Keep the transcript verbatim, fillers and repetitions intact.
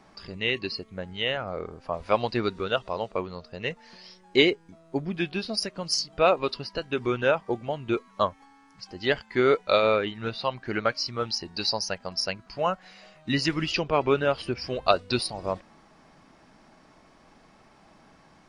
entraîner de cette manière, euh, enfin faire monter votre bonheur, pardon, pas vous entraîner. Et au bout de deux cent cinquante-six pas, votre stade de bonheur augmente de un. C'est-à-dire que euh, il me semble que le maximum c'est deux cent cinquante-cinq points. Les évolutions par bonheur se font à deux cent vingt.